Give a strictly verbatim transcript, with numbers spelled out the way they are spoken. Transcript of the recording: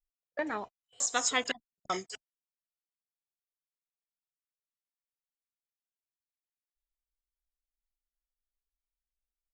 Genau. Das, was halt dann kommt.